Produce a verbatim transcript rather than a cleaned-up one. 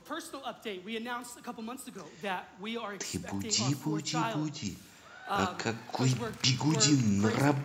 Personal update. We announced a couple months ago that we are expecting our fourth child. Буди, буди, буди. А какой бигуди на работе.